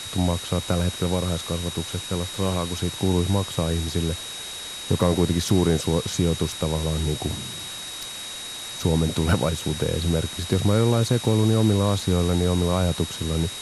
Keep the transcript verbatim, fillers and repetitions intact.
maksaa tällä hetkellä varhaiskasvatuksesta sellaista rahaa, kun siitä kuuluisi maksaa ihmisille, joka on kuitenkin suurin su- sijoitus tavallaan niin kuin Suomen tulevaisuuteen esimerkiksi. Jos mä oon jollain sekoillut niin omilla asioilla, niin omilla ajatuksilla, niin